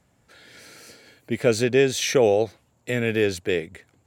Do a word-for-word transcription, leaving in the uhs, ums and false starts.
because it is shoal and it is big.